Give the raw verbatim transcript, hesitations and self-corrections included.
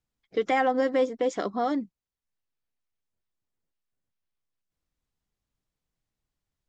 Tụi tao là người về về sớm hơn.